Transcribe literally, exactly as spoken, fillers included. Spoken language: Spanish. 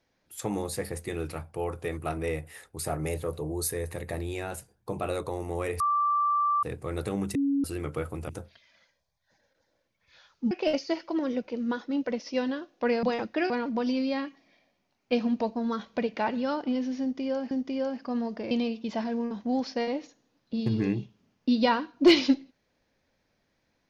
cómo se gestiona el transporte, en plan de usar metro, autobuses, cercanías, comparado con mover, este, pues no tengo mucha idea, no sé si me puedes contar. Creo que eso es como lo que más me impresiona, porque bueno, creo que bueno, Bolivia es un poco más precario en ese sentido, sentido es como que tiene quizás algunos buses Ujú. y, y ya.